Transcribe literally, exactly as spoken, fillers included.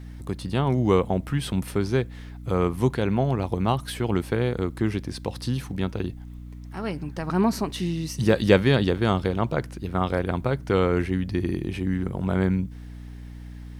quotidien où euh, en plus on me faisait euh, vocalement la remarque sur le fait euh, que j'étais sportif ou bien taillé. Ah ouais, donc t'as vraiment senti... Il y, y, avait, y avait un réel impact. Il y avait un réel impact. Euh, j'ai eu des, j'ai eu, on m'a même